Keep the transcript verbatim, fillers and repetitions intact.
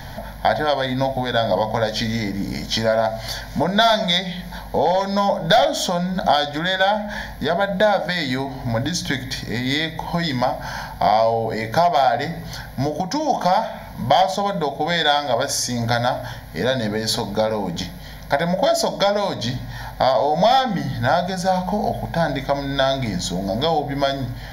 ate balina okubeera nga bakola kiri eri ekirala. Munnange ono Dalson Ajulera yabadde aveeyo mu district eye Hoima awo e Kabale, mu kutuuka basobodde okubeera nga basinkana era ne beesogga loogi. Kati mu kwesogga loogi omwami n'agezaako okutandika munnange ensonga nga obimanyi